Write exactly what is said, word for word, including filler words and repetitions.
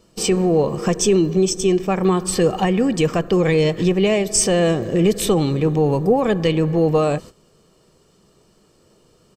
Всего хотим внести информацию о людях, которые являются лицом любого города, любого